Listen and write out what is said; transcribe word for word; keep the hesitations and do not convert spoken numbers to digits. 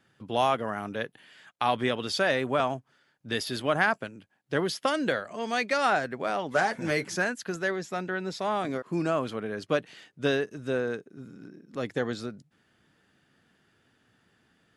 blog around it, I'll be able to say, well, this is what happened. There was thunder. Oh, my God. Well, that makes sense because there was thunder in the song, or who knows what it is. But the, the, like there was a,